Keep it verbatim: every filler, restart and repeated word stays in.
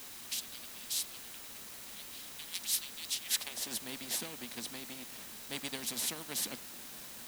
Cases maybe so, because maybe maybe there's a service, a